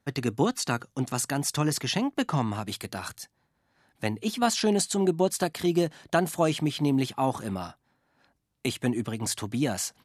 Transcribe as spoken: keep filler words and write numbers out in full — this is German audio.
Heute Geburtstag und was ganz Tolles geschenkt bekommen, habe ich gedacht. Wenn ich was Schönes zum Geburtstag kriege, dann freue ich mich nämlich auch immer. Ich bin übrigens Tobias.